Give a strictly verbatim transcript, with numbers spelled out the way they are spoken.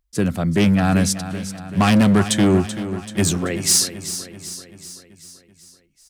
And if I'm being honest, my number two is race.